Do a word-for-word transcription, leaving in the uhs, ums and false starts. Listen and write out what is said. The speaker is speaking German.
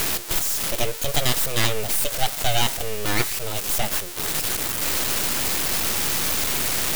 mit dem internationalen Musikwettbewerb im März neunzehnhundertfünfundachtzig.